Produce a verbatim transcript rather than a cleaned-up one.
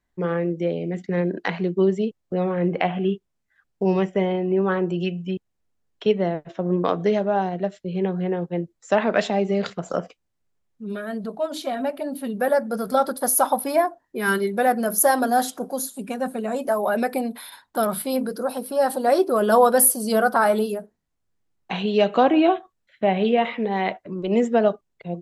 يوم عند مثلا أهل جوزي، ويوم عند أهلي، ومثلا يوم عند جدي كده. فبنقضيها بقى لف هنا وهنا وهنا، بصراحة مبقاش عايزة يخلص أصلا. ما عندكمش اماكن في البلد بتطلعوا تتفسحوا فيها؟ يعني البلد نفسها ملهاش طقوس في كده في العيد، او اماكن ترفيه بتروحي فيها في العيد، ولا هو بس زيارات عائلية؟ هي قرية، فهي احنا بالنسبة